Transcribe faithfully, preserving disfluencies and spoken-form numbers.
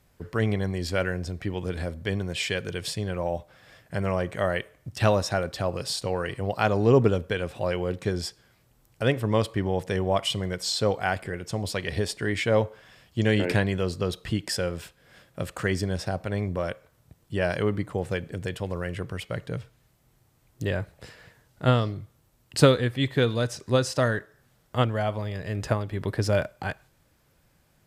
bringing in these veterans and people that have been in the shit, that have seen it all. And they're like, all right, tell us how to tell this story. And we'll add a little bit of bit of Hollywood, because I think for most people, if they watch something that's so accurate, it's almost like a history show. You know, you right. kind of need those those peaks of of craziness happening. But yeah, it would be cool if they if they told the Ranger perspective. Yeah. Um, so if you could, let's let's start unraveling it and telling people, because I, I